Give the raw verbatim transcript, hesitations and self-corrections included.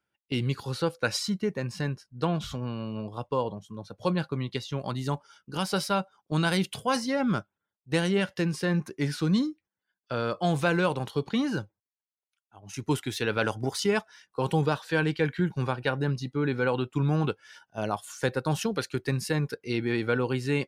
Et Microsoft a cité Tencent dans son rapport, dans, son, dans sa première communication, en disant « Grâce à ça, on arrive troisième derrière Tencent et Sony euh, en valeur d'entreprise. » Alors, on suppose que c'est la valeur boursière. Quand on va refaire les calculs, qu'on va regarder un petit peu les valeurs de tout le monde, alors faites attention parce que Tencent est valorisé